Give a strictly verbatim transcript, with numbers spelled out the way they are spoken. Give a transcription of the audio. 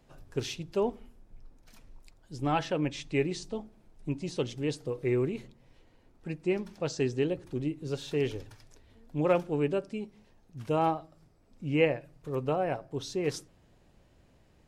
kršitev znaša med štiristo in tisoč dvesto evrih, pri tem pa se izdelek tudi zaseže. Moram povedati, da je prodaja posest